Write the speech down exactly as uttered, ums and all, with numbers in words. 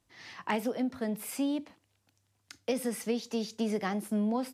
Also im Prinzip ist es wichtig, diese ganzen Muster